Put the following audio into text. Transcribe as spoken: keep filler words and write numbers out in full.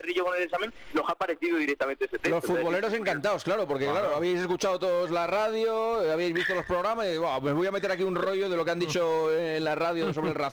con el examen, nos ha parecido directamente ese texto. Los futboleros encantados, claro, porque claro, claro habéis escuchado todos la radio, habéis visto los programas y wow, me voy a meter aquí un rollo de lo que han dicho en la radio sobre el racismo